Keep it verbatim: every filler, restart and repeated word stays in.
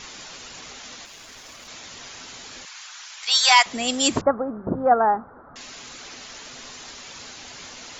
Приятно иметь с тобой дело.